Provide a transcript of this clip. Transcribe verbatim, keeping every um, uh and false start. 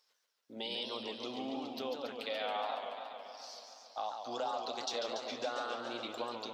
meno del dovuto, perché ha, ha appurato che c'erano più danni di quanto